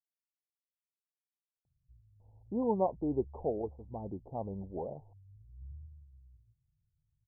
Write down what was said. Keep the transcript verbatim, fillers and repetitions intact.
You will not be the cause of my becoming worse.